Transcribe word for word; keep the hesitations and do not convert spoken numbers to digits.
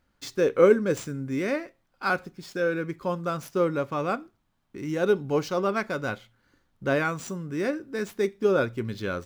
İşte ölmesin diye artık işte öyle bir kondansatörle falan yarım boşalana kadar dayansın diye destekliyorlar kimi cihaz.